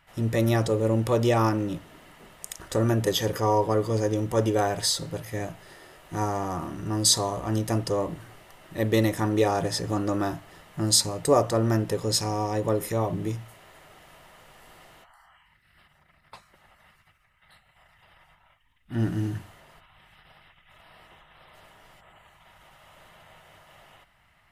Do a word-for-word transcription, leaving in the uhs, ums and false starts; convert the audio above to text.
impegnato per un po' di anni. Attualmente cerco qualcosa di un po' diverso perché uh, non so, ogni tanto è bene cambiare, secondo me. Non so, tu attualmente cosa hai, qualche hobby? Mm, mm.